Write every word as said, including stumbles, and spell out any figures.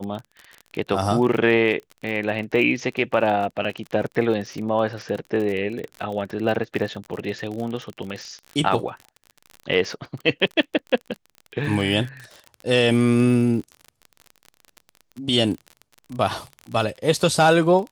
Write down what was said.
que te Ajá. ocurre. Eh, la gente dice que para, para quitártelo de encima o deshacerte de él, aguantes la respiración por diez segundos o tomes Hipo. agua. Eso. Muy bien. Em, bien. Va, vale. Esto es algo